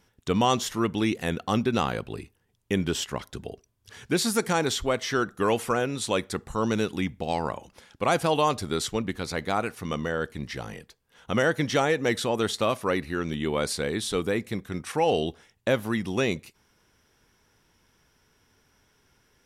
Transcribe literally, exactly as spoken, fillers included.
demonstrably and undeniably indestructible. This is the kind of sweatshirt girlfriends like to permanently borrow. But I've held on to this one because I got it from American Giant. American Giant makes all their stuff right here in the U S A, so they can control every link